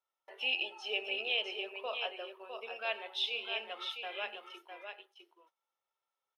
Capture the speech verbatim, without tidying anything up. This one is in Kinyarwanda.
ati igihe menyereye ko adakunda imbwa naciye ndamusaba ikigo